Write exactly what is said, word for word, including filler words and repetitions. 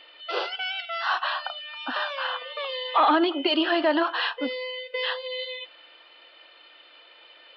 অনেক দেরি হয়ে গেল।